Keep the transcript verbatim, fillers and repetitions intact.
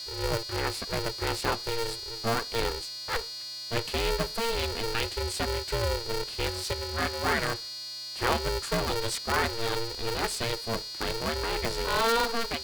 Field pass by the press office or else. Became a theme in nineteen seventy-two when Kansas City Red writer Calvin Trullo described them in an essay for Playboy magazine. Oh,